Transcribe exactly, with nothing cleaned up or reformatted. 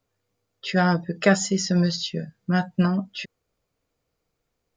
Tu as un peu cassé ce monsieur, maintenant tu...